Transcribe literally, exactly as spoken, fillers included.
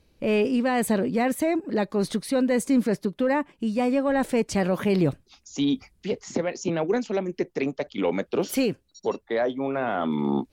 eh, iba a desarrollarse la construcción de esta infraestructura y ya llegó la fecha, Rogelio. Sí, fíjate, se, se inauguran solamente treinta kilómetros. Sí. Porque hay una,